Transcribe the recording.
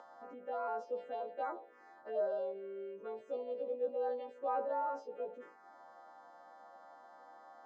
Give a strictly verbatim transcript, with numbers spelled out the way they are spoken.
partita sofferta, eh, ma sono molto contenta della mia squadra, soprattutto